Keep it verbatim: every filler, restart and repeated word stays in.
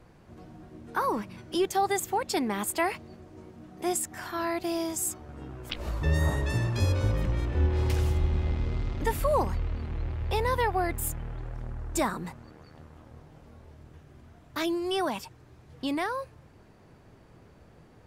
Oh, you told his fortune, Master. This card is... the Fool. In other words, dumb. I knew it. You know,